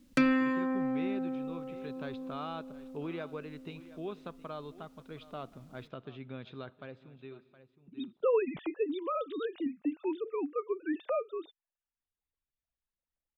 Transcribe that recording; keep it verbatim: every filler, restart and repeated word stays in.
Ele fica com medo de novo de enfrentar a estátua, ou ele agora ele tem força para lutar contra a estátua, a estátua gigante lá que parece um deus. Então ele fica animado, né? Que ele tem força para lutar contra a estátua.